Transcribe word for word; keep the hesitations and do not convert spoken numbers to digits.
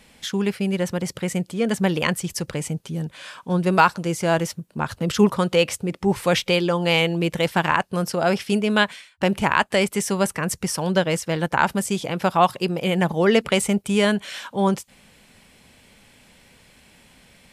Schule finde ich, dass wir das präsentieren, dass man lernt, sich zu präsentieren. Und wir machen das ja, das macht man im Schulkontext mit Buchvorstellungen, mit Referaten und so. Aber ich finde immer, beim Theater ist das so was ganz Besonderes, weil da darf man sich einfach auch eben in einer Rolle präsentieren und